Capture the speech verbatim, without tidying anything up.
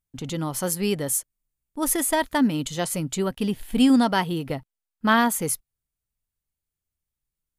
de nossas vidas. Você certamente já sentiu aquele frio na barriga, mas